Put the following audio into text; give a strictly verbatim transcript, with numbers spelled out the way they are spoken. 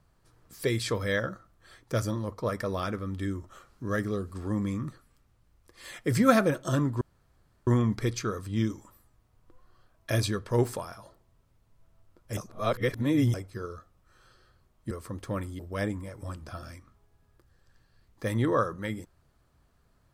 facial hair. Doesn't look like a lot of them do regular grooming. If you have an ungroomed picture of you as your profile, maybe like your, you know, from twenty year wedding at one time, then you are making